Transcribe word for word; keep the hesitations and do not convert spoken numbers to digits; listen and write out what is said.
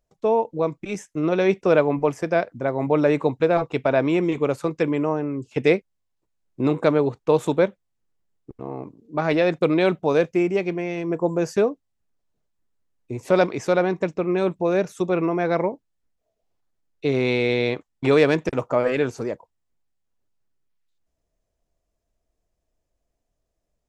gustó One Piece, no le he visto Dragon Ball Z, Dragon Ball la vi completa, aunque para mí en mi corazón terminó en G T, nunca me gustó Super, no, más allá del torneo del poder te diría que me, me convenció, y, sola- y solamente el torneo del poder Super no me agarró, eh, y obviamente los Caballeros del Zodiaco.